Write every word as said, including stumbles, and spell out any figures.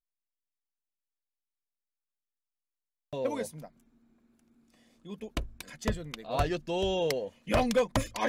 해보겠습니다. 이것도 같이 해줬는데 이거. 아 이것도 영광. 아